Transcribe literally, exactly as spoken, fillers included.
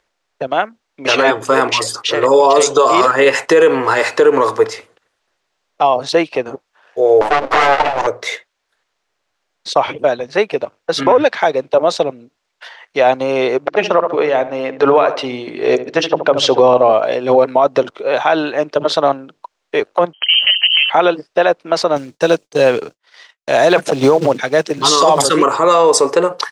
تمام، مش تمام هي... فاهم قصدك، اللي هو قصده هيحترم هيحترم رغبتي. اه زي كده. صح فعلا زي كده. بس بقول لك حاجه، انت مثلا يعني بتشرب يعني دلوقتي بتشرب كم سيجاره اللي هو المعدل؟ هل انت مثلا كنت على الثلاث مثلا ثلاث علب في اليوم والحاجات اللي انا الصعبه اقصى دي؟ مرحله وصلت لها